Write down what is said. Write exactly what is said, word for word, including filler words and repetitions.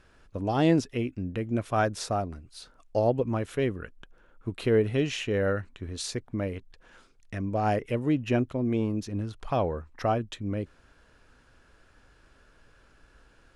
The lions ate in dignified silence, all but my favorite, who carried his share to his sick mate, and by every gentle means in his power tried to make